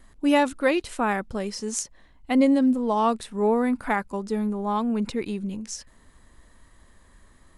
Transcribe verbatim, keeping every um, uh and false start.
We have great fireplaces, and in them the logs roar and crackle during the long winter evenings.